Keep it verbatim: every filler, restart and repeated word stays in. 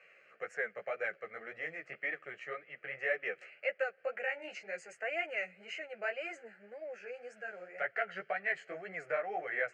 Пациент попадает под наблюдение, теперь включен и предиабет. Это пограничное состояние, еще не болезнь, но уже и нездоровье. Так как же понять, что вы нездоровы и